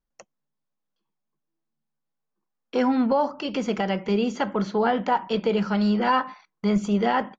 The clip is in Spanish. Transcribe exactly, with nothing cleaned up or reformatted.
Es un bosque que se caracteriza por su alta heterogeneidad, densidad